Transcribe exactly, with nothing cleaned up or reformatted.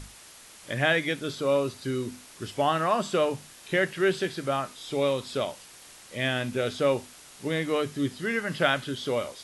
and how to get the soils to respond, and also characteristics about soil itself. And uh, so we're going to go through three different types of soils.